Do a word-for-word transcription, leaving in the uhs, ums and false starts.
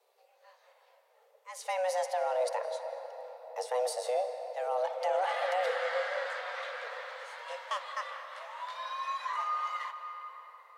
As famous as the Rolling Stones. As famous as who? The Rolling... The Rolling...